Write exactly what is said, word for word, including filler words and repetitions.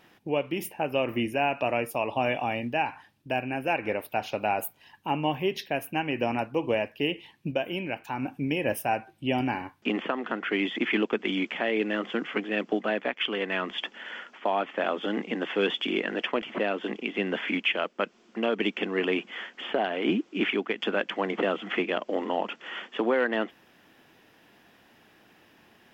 و بیست هزار ویزا برای سالهای آینده در نظر گرفته شده است، اما هیچ کس نمی‌داند بگوید که به این رقم میرسد یا نه. In some countries, if you look at the U K announcement, for example, they've actually announced five thousand in the first year and the twenty thousand is in the future, but nobody can really say if you'll get to that twenty thousand figure or not. So we're announcing